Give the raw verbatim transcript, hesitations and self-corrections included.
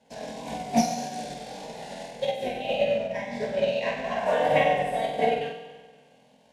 Yes, I do, actually. I'm not one of